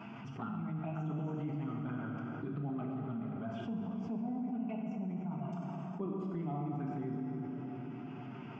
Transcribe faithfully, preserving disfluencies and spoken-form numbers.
Fine. That's the more detailed, the better. The more likely you're going to get the best. So, so where are we going to get this money from? Well, Screen Islands, I say,